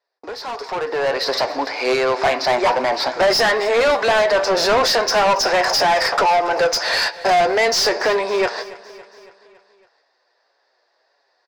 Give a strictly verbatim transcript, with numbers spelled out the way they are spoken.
Bushalte voor de deur is, dus dat moet heel fijn zijn ja, voor de mensen. Wij zijn heel blij dat we zo centraal terecht zijn gekomen. Dat uh, mensen kunnen hier